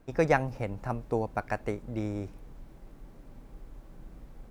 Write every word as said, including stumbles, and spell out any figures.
นี่ก็ยังเห็นทำตัวปกติดี